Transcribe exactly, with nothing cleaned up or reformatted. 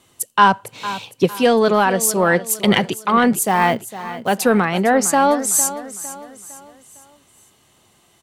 up, up you feel a little out of sorts. And at the onset, let's remind ourselves